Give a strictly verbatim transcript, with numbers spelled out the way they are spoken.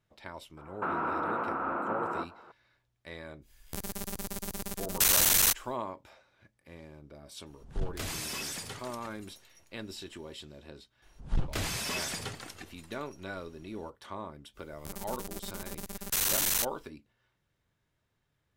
House Minority Leader Kevin McCarthy and former President Trump, and uh, some reporting in the New York Times, and the situation that has evolved. If you don't know, the New York Times put out an article saying that McCarthy